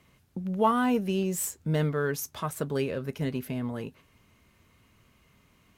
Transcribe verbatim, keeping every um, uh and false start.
why these members, possibly of the Kennedy family,